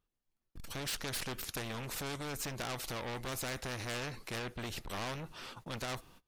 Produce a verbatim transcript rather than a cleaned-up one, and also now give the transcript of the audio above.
Frisch geschlüpfte Jungvögel sind auf der Oberseite hell gelblich-braun und auf